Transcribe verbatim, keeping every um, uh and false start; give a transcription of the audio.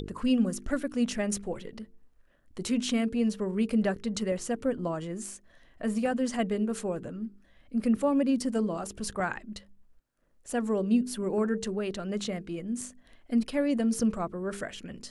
The Queen was perfectly transported. The two champions were reconducted to their separate lodges, as the others had been before them, in conformity to the laws prescribed. Several mutes were ordered to wait on the champions and carry them some proper refreshment.